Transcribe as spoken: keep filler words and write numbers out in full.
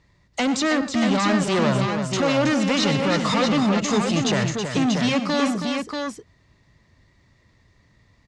Enter Beyond Zero, Toyota's vision for a carbon-neutral future in vehicles, vehicles,